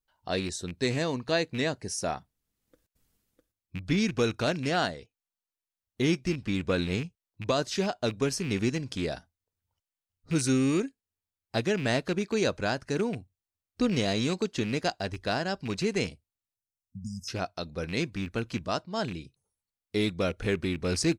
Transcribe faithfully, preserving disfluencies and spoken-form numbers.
आइए सुनते हैं उनका एक नया किस्सा। बीरबल का न्याय। एक दिन बीरबल ने बादशाह अकबर से निवेदन किया, हुजूर, अगर मैं कभी कोई अपराध करूं तो न्यायियों को चुनने का अधिकार आप मुझे दें। बादशाह अकबर ने बीरबल की बात मान ली। एक बार फिर बीरबल से